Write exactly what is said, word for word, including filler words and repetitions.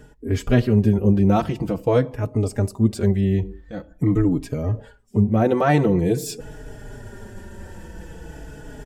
Sprech und, den, und die Nachrichten verfolgt, hat man das ganz gut irgendwie ja. im Blut. Ja. Und meine Meinung ist,